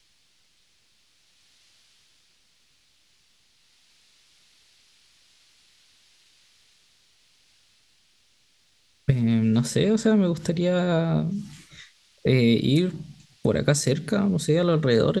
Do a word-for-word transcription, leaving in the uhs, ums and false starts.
Eh, no sé, o sea, me gustaría eh, ir por acá cerca, no sé, a los alrededores.